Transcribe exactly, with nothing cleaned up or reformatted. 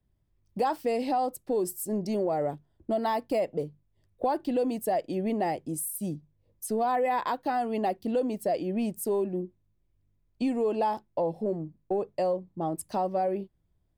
Gafee HealthPost ndị nwara nọ n'aka ekpe kwa kilomita iri na isii, tụgharịa aka nri na kilomita iri itoolu, iruola Ohum O L Mount Calvary.